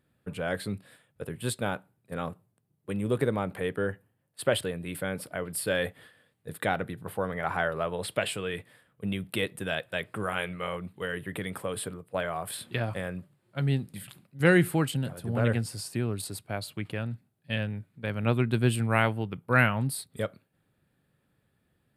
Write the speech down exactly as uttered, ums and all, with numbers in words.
Jackson, but they're just not, you know, when you look at them on paper, especially in defense, I would say they've got to be performing at a higher level, especially when you get to that, that grind mode where you're getting closer to the playoffs. Yeah. And I mean, very fortunate to win better. against the Steelers this past weekend. And they have another division rival, the Browns. Yep.